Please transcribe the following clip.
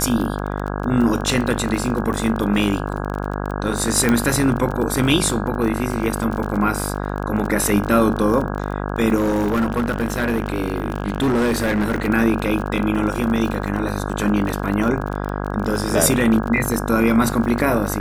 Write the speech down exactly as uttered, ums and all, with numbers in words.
sí, un ochenta a ochenta y cinco por ciento médico. Entonces se me está haciendo un poco, se me hizo un poco difícil, ya está un poco más como que aceitado todo. Pero bueno, ponte a pensar de que, y tú lo debes saber mejor que nadie, que hay terminología médica que no las escuchó ni en español. Entonces claro, decirla en inglés es todavía más complicado, así